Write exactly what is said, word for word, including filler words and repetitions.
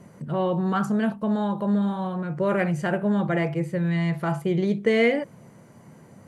O más o menos cómo, cómo me puedo organizar como para que se me facilite.